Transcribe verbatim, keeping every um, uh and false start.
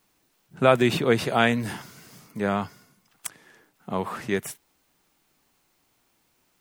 lade ich euch ein, ja, auch jetzt